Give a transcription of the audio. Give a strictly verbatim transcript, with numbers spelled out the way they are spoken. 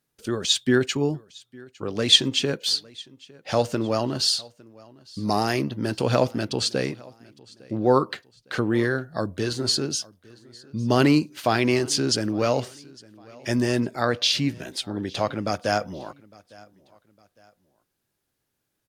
through our spiritual relationships, health and wellness, mind, mental health, mental state, work, career, our businesses, money, finances, and wealth, and then our achievements. We're going to be talking about that more.